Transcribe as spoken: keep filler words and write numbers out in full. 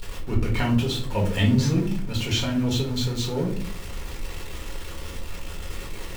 with the Countess of Ainsley, Mister Samuelson said slowly.